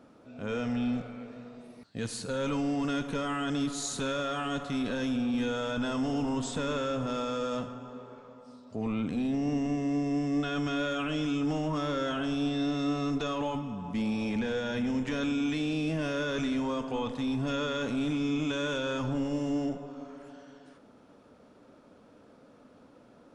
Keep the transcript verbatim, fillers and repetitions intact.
آمين. يسألونك عن الساعة أيان مرساها قل إنما علمها عند ربي لا يجليها لوقتها إلا هو